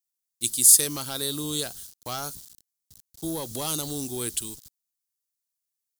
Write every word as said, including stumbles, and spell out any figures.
ikisema haleluya, kwa kuwa Bwana Mungu wetu